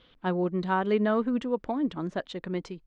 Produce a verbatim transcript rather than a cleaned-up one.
I wouldn't hardly know who to appoint on such a committee.